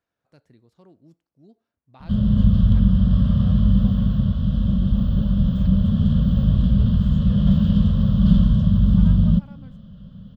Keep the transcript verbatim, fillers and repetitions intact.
맞닥뜨리고 서로 웃고 마주